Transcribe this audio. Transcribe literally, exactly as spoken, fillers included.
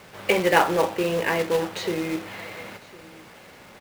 ended up not being able to